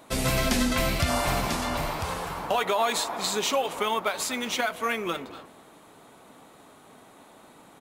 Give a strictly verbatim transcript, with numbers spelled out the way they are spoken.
Hi guys, this is a short film about Sing and Shout for England.